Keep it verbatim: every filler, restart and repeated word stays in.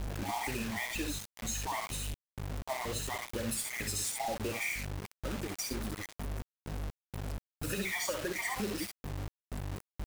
Marketing matches and scrubs. All scrubs, it's a small dish. The thing is, I think